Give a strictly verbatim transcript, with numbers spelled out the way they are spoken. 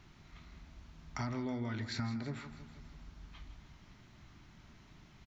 Орлов Александров.